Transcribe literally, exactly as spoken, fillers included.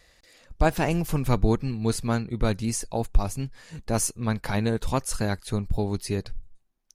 Bei Verengung von Verboten muss man überdies aufpassen, dass man keine Trotzreaktion provoziert.